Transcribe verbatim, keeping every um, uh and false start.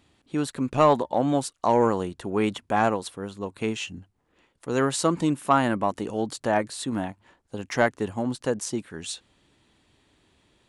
He was compelled almost hourly to wage battles for his location, for there was something fine about the old stag sumac that attracted homestead seekers.